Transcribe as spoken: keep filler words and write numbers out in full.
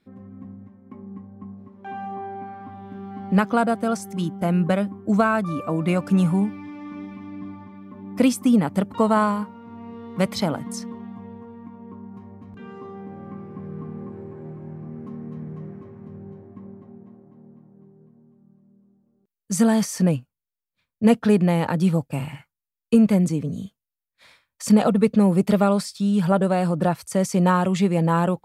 Nakladatelství Tembr uvádí audioknihu Kristýna Trpková, Vetřelec. Zlé sny. Neklidné a divoké. Intenzivní. S neodbytnou vytrvalostí hladového dravce si náruživě nárok